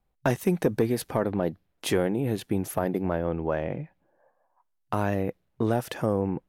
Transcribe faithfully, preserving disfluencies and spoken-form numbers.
I think the biggest part of my journey has been finding my own way. I left home